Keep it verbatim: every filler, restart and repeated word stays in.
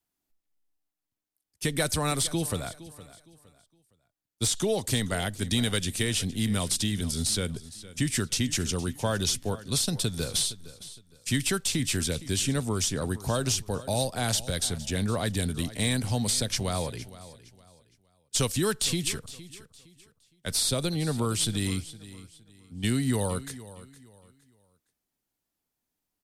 Kid got thrown out of school for that. The school came back. The dean of education emailed Stevens and said, future teachers are required to support, listen to this, future teachers at this university are required to support all aspects of gender identity and homosexuality. So if you're a teacher at Southern University, New York,